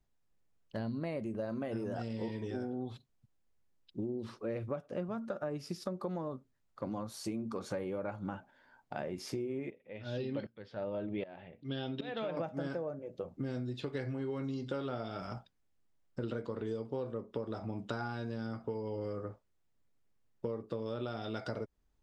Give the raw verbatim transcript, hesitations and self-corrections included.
A Mérida, a A Mérida. Mérida. Uf, uf, es bastante, es basta- ahí sí son como, como cinco o seis horas más. Ahí sí es Ahí me, súper pesado el viaje, me han pero es dicho, bastante me, bonito. me han dicho que es muy bonito la, el recorrido por, por las montañas, por, por toda la, la carretera.